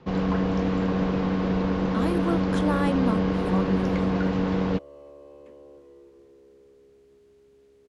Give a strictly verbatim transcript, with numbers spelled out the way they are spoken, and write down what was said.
I will climb up yonder.